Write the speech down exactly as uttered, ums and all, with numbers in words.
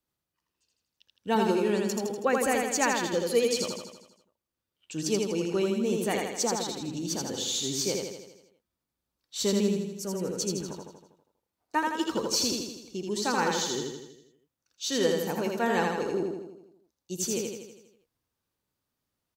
让有缘人从外在价值的追求，逐渐回归内在价值与理想的实现。生命终有尽头，当一口气提不上来时，世人才会幡然悔悟，一切